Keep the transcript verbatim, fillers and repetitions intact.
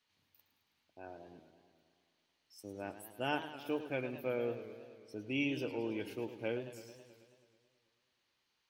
Uh, so that's that shortcode info. So these are all your shortcodes.